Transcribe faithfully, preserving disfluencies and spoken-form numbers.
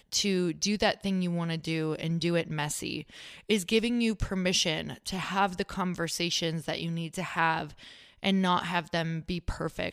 to do that thing you want to do and do it messy, is giving you permission to have the conversations that you need to have and not have them be perfect.